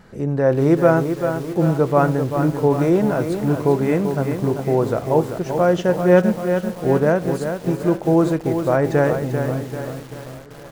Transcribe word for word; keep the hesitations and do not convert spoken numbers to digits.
In der Leber umgewandelten Glykogen als Glykogen kann Glucose aufgespeichert werden oder die Glucose geht weiter in